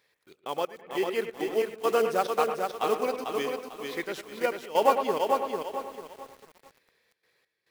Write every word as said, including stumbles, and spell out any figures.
আমাদের কেকের গোবর উপাদান যা ভালো করে তুলবে সেটা শুনলে আপনি অবাকই অবাকই